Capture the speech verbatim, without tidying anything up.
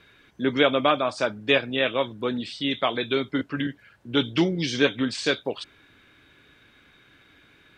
Le gouvernement, dans sa dernière offre bonifiée, parlait d'un peu plus de douze virgule sept pour cent.